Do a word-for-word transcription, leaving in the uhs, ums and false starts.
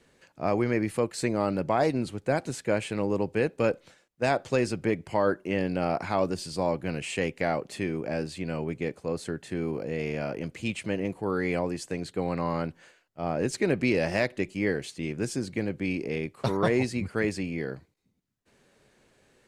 Uh, we may be focusing on the Bidens with that discussion a little bit, but that plays a big part in uh, how this is all going to shake out too, as you know, we get closer to a uh, impeachment inquiry, all these things going on. Uh, it's going to be a hectic year, Steve. This is going to be a crazy, crazy year.